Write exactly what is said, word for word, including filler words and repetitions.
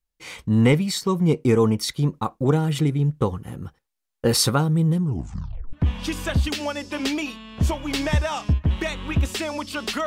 nevýslovně ironickým a urážlivým tónem. S vámi nemluvím.